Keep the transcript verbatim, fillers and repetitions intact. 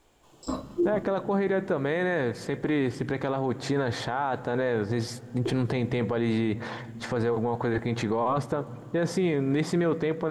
É aquela correria também, né? Sempre, sempre aquela rotina chata, né? Às vezes a gente não tem tempo ali de, de fazer alguma coisa que a gente gosta. E assim, nesse meu tempo,